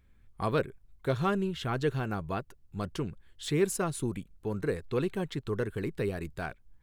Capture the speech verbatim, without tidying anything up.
அவர் கஹானி ஷாஜகானாபாத் மற்றும் ஷேர்சா சூரி போன்ற தொலைக்காட்சித் தொடர்களைத் தயாரித்தார்.